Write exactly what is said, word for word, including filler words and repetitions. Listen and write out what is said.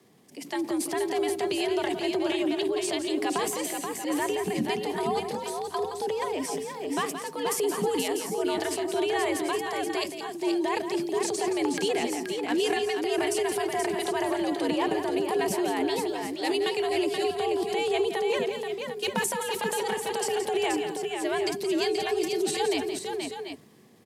Están constantemente pidiendo respeto por ellos mismos, son incapaces de darle respeto a otras autoridades. Basta con las injurias con otras autoridades, basta de dar discursos en mentiras. A mí realmente me parece una falta de respeto para con la autoridad, pero también con la ciudadanía, la misma que nos eligió a todos ustedes y a mí también. ¿Qué pasa con la falta de respeto hacia la autoridad? Se van destruyendo las instituciones.